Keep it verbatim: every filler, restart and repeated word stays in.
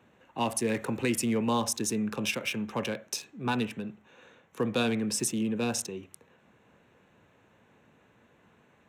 after completing your Masters in Construction Project Management from Birmingham City University.